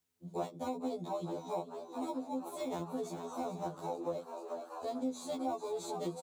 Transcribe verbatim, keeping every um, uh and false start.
关到源头以后，用户自然会想换个口味，跟着市调公司的